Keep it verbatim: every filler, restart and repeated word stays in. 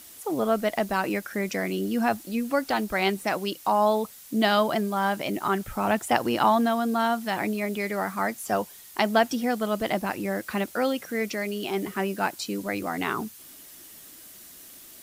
a little bit about your career journey. You have you worked on brands that we all know and love, and on products that we all know and love that are near and dear to our hearts. So I'd love to hear a little bit about your kind of early career journey and how you got to where you are now.